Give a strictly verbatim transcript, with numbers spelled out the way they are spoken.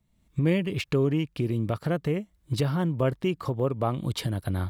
ᱢᱮᱰᱥᱴᱳᱨᱤ ᱠᱤᱨᱤᱧ ᱵᱟᱠᱷᱨᱟᱛᱮ ᱡᱟᱦᱟᱸᱱ ᱵᱟᱹᱲᱛᱤ ᱠᱷᱚᱵᱚᱨ ᱵᱟᱝ ᱩᱪᱷᱟᱹᱱ ᱟᱠᱟᱱᱟ ᱾